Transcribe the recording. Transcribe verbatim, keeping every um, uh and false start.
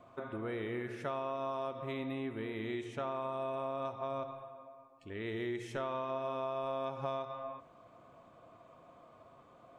द्वेषाभिनिवेशाः क्लेशाः